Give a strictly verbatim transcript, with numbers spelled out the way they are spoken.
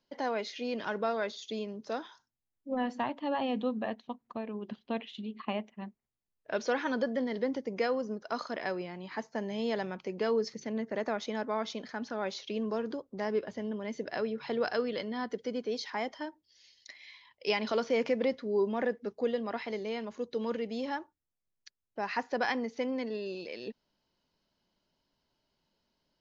تلاتة وعشرين أربعة وعشرين صح؟ وساعتها بقى يا دوب بقى تفكر وتختار شريك حياتها. بصراحة أنا ضد إن البنت تتجوز متأخر قوي، يعني حاسة إن هي لما بتتجوز في سن تلاتة وعشرين أربعة وعشرين خمسة وعشرين برضو ده بيبقى سن مناسب قوي وحلو قوي، لأنها تبتدي تعيش حياتها. يعني خلاص هي كبرت ومرت بكل المراحل اللي هي المفروض تمر بيها. فحاسة بقى إن سن ال...